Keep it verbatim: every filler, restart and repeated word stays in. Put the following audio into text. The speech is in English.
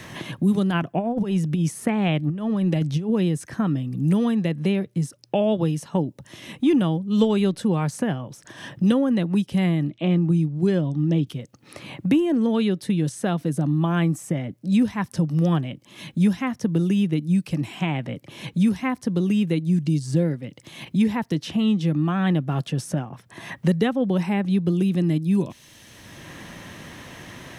We will not always be sad, knowing that joy is coming, knowing that there is always hope, you know, loyal to ourselves, knowing that we can and we will make it. Being loyal to yourself is a mindset. You have to want it. You have to believe that you can have it. You have to believe that you deserve it. You have to change your mind about yourself. The devil will have you believing that you are